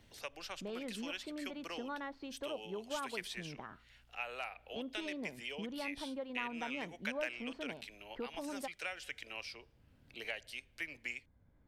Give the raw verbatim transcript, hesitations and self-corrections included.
매일 뉴욕 시민들이 증언할 수 있도록 요구하고 있습니다. 엠피에이는 유리한 판결이 나온다면 이월 중순에 교통혼잡